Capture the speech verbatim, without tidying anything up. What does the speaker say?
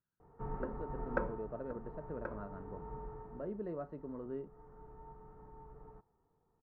கிறிஸ்துவத்திற்கு தொடர்பை பற்றி சற்று விளக்கமாக காண்போம். பைபிளை வாசிக்கும் பொழுது